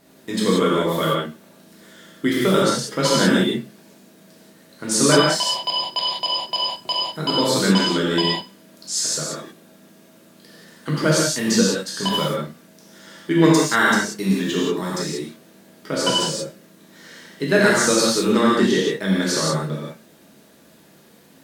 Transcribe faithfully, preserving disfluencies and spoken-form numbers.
into a mobile phone. We first press Menu and select at the bottom end of the menu, Setup, and press Enter to confirm. We want to add individual I D. Press Enter. It then asks us for the nine digit M S I number.